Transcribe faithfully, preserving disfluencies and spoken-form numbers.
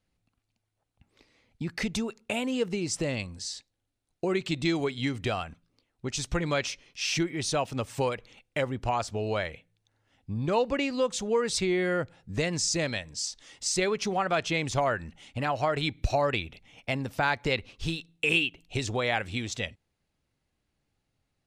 You could do any of these things, or you could do what you've done, which is pretty much shoot yourself in the foot every possible way. Nobody looks worse here than Simmons. Say what you want about James Harden and how hard he partied and the fact that he ate his way out of Houston.